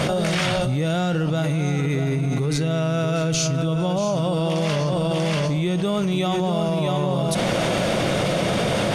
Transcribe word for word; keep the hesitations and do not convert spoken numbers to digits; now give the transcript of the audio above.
یه اربعین گذشت دوبار یه دنیا